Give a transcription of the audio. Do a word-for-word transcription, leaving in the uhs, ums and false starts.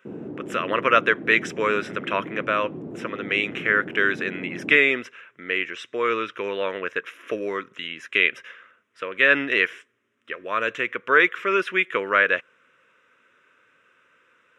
But so I want to put out there big spoilers since I'm talking about some of the main characters in these games. Major spoilers go along with it for these games. So again, if you want to take a break for this week, go right ahead.